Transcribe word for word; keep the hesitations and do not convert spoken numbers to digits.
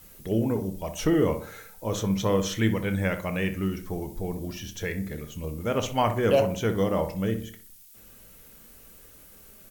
droneoperatør, og som så slipper den her granat løs på, på en russisk tank eller sådan noget. Men hvad er der smart ved at ja. få den til at gøre det automatisk?